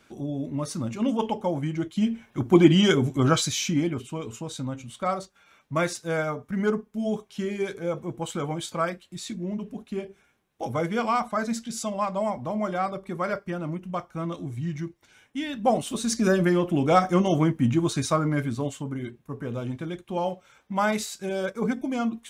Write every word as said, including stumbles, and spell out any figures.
o, um assinante. Eu não vou tocar o vídeo aqui, eu poderia, eu, eu já assisti ele, eu sou, eu sou assinante dos caras, mas é, primeiro porque é, eu posso levar um strike, e segundo porque, pô, vai ver lá, faz a inscrição lá, dá uma, dá uma olhada, porque vale a pena, é muito bacana o vídeo. E, bom, se vocês quiserem ver em outro lugar, eu não vou impedir, vocês sabem a minha visão sobre propriedade intelectual, mas é, eu recomendo que